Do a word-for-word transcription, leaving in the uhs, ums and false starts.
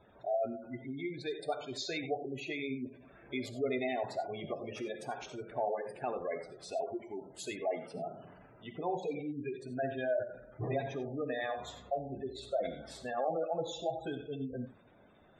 Um, you can use it to actually see what the machine is running out at when you've got the machine attached to the car when it's calibrated itself, which we'll see later. You can also use it to measure the actual run out on the disk space. Now, on a, on a slotted and, and